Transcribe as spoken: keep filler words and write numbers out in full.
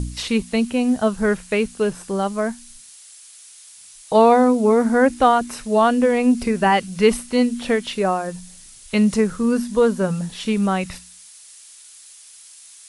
she thinking of her faithless lover? Or were her thoughts wandering to that distant churchyard, into whose bosom she might